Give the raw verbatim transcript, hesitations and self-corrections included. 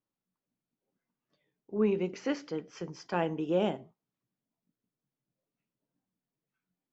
We've existed since time began.